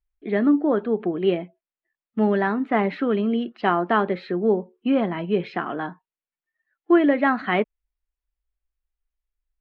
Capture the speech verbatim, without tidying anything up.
人们过度捕猎，母狼在树林里找到的食物越来越少了。为了让孩子